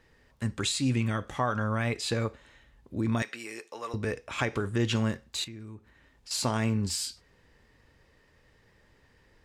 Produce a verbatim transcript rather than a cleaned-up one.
and perceiving our partner, right? So we might be a little bit hyper vigilant to signs